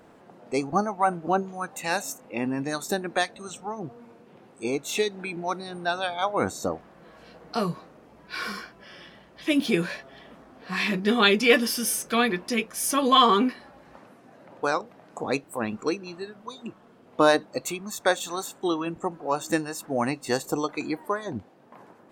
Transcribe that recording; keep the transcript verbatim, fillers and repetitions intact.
They want to run one more test, and then they'll send him back to his room. It shouldn't be more than another hour or so. Oh, thank you. I had no idea this was going to take so long. Well, quite frankly, neither did we. But a team of specialists flew in from Boston this morning just to look at your friend.